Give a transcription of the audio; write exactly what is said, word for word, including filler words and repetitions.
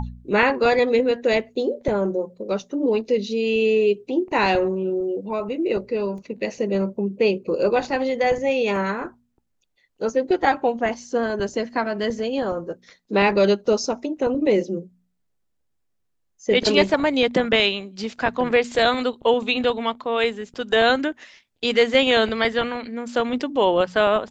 Mas agora mesmo eu tô é pintando. Eu gosto muito de pintar, é um hobby meu que eu fui percebendo com o tempo. Eu gostava de desenhar, não sei porque eu tava conversando, assim, eu ficava desenhando. Mas agora eu tô só pintando mesmo. Você Eu tinha também. essa mania também de ficar conversando, ouvindo alguma coisa, estudando e desenhando, mas eu não, não sou muito boa, só,